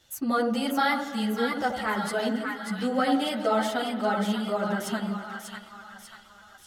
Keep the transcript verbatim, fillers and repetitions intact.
मन्दिरमा हिन्दू तथा जैन दुवैले दर्शन गर्ने गर्दछन्।